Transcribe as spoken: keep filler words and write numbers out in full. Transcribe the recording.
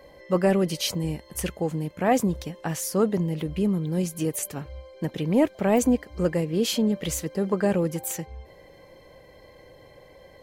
Богородичные церковные праздники особенно любимы мной с детства. Например, праздник Благовещения Пресвятой Богородицы.